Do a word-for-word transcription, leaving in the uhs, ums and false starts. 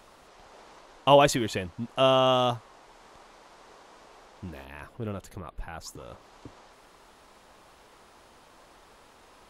Oh, I see what you're saying. Uh, nah, we don't have to come out past the...